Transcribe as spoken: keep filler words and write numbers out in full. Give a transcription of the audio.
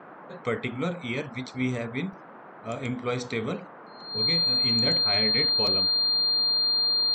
that particular year which we have in uh, employees table, okay, uh, in that hire date column.